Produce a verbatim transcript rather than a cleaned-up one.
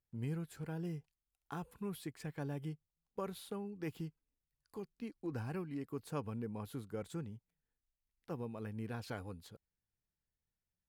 मेरो छोराले आफ्नो शिक्षाका लागि वर्षौँदेखि कति उधारो लिएको छ भन्ने महसुस गर्छु नि, तब मलाई निराशा हुन्छ।